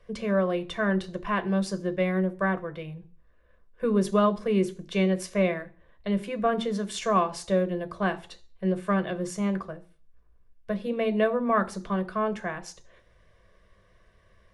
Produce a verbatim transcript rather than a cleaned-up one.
Involuntarily turned to the Patmos of the Baron of Bradwardine, who was well pleased with Janet's fare and a few bunches of straw stowed in a cleft in the front of his sandcliff. But he made no remarks upon a contrast